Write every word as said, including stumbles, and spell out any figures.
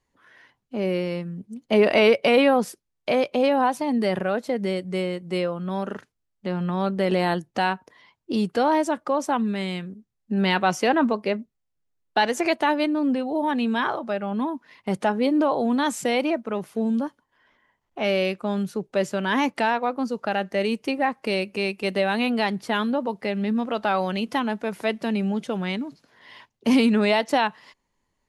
Eh, ellos, e- ellos, e- ellos hacen derroches de, de, de honor, de honor, de lealtad. Y todas esas cosas me, me apasionan porque parece que estás viendo un dibujo animado, pero no, estás viendo una serie profunda eh, con sus personajes, cada cual con sus características que, que, que te van enganchando porque el mismo protagonista no es perfecto ni mucho menos. Y Inuyasha